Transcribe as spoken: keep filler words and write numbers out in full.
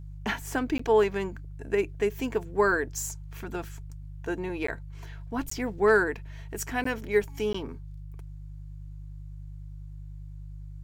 some people even, they, they think of words for the the new year. What's your word? It's kind of your theme.